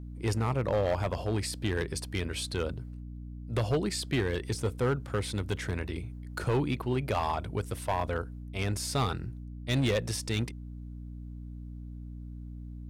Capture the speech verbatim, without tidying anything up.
is not at all how the Holy Spirit is to be understood. The Holy Spirit is the third person of the Trinity, co-equally God with the Father and Son, and yet distinct